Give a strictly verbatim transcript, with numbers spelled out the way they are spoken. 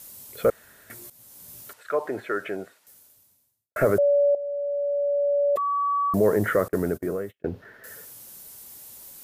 So sculpting surgeons have a more intraocular manipulation.